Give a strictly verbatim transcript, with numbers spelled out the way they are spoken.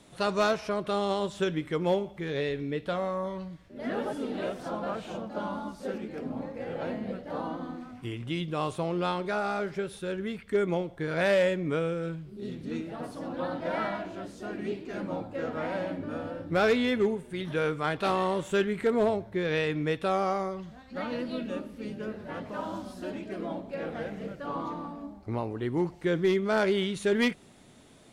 Ça va chantant, celui que mon cœur aime tant. Le Seigneur s'en va chantant, celui que mon cœur aime tant. Il dit dans son langage, celui que mon cœur aime. Il dit dans son langage, celui que mon cœur aime. Mariez-vous, fille de vingt ans, celui que mon cœur aime tant. Mariez-vous, fille de vingt ans, celui que mon cœur aime tant. Comment voulez-vous que m'y marie, celui